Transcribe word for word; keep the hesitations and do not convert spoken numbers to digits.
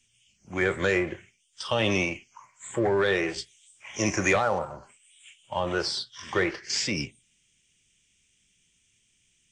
we have made tiny forays into the island on this great sea.